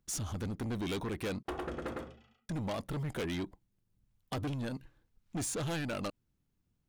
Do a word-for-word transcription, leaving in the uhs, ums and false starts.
സാധനത്തിന്റെ വില കുറയ്ക്കാൻ മാത്രമേ കഴിയൂ. അതിൽ ഞാൻ നിസ്സഹായനാണ്.